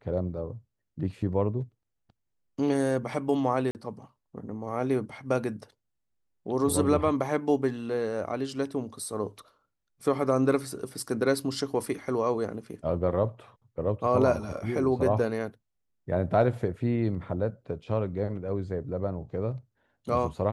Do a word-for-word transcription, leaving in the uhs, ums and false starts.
الكلام ده ليك فيه برضو؟ أه بحب ام علي طبعا، يعني ام علي بحبها جدا. بس والرز برضو ح- بلبن بحبه بال عليه جيلاتي ومكسرات. في واحد عندنا في في اسكندريه اسمه الشيخ وفيق، حلو قوي يعني فيه. اه جربته. جربته اه لا طبعا، لا، خطير حلو جدا بصراحة. يعني. يعني انت عارف في محلات اتشهرت جامد قوي زي بلبن وكده، بس اه. بصراحة